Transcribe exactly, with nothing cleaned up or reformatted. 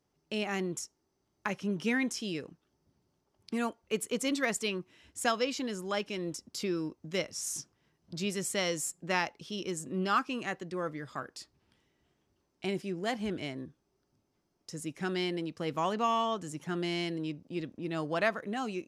And I can guarantee you, you know, it's it's interesting. Salvation is likened to this. Jesus says that he is knocking at the door of your heart. And if you let him in, does he come in and you play volleyball? Does he come in and you, you, you know, whatever? No, you,